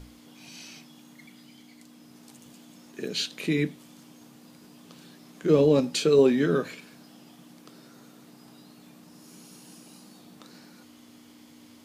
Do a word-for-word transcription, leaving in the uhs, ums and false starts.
Just keep going until you're